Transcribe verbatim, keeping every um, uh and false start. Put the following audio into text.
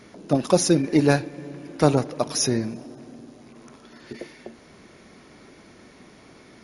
تنقسم إلى ثلاث أقسام.